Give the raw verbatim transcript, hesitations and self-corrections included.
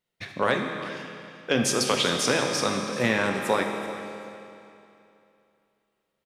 right? And s especially in sales, and and it's like